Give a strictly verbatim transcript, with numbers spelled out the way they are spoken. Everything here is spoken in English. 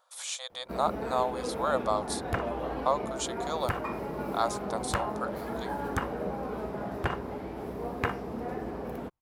If she did not know his whereabouts, how could she kill him? Asked Denzel pertinently.